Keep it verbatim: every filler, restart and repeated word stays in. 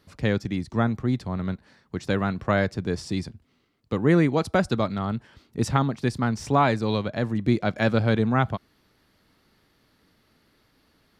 K O T D's Grand Prix tournament, which they ran prior to this season. But really, what's best about Naan is how much this man slides all over every beat I've ever heard him rap on.